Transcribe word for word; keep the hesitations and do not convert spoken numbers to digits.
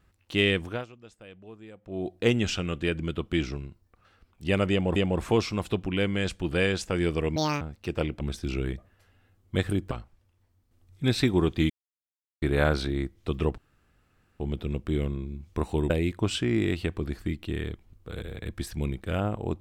και βγάζοντας τα εμπόδια που ένιωσαν ότι αντιμετωπίζουν για να διαμορφώσουν αυτό που λέμε σπουδές, σταδιοδρομία και τα λοιπά μες στη ζωή. Μέχρι τα. Είναι σίγουρο ότι επηρεάζει τον τρόπο με τον οποίο προχωρούμε. Τα είκοσι έχει αποδειχθεί και ε, επιστημονικά ότι